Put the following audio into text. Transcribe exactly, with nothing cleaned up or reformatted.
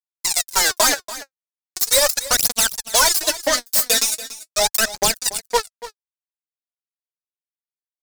for your life. So you ask the question, why is it important to study Bill Clinton? Why is it important?